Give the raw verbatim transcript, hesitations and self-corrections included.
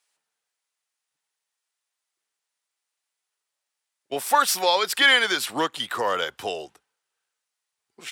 Well, first of all, let's get into this rookie card I pulled.